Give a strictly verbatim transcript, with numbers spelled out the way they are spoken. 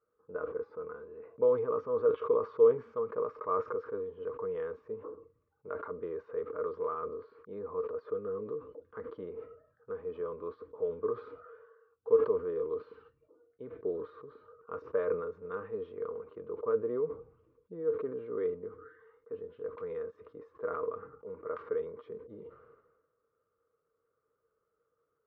da personagem. Bom, em relação às articulações, são aquelas clássicas que a gente já conhece, da cabeça aí para os lados e rotacionando, aqui na região dos ombros, cotovelos e pulsos, as pernas na região aqui do quadril e aquele joelho que a gente já conhece, que estrala um para frente e